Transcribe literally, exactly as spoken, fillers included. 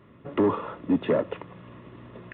ator de teatro.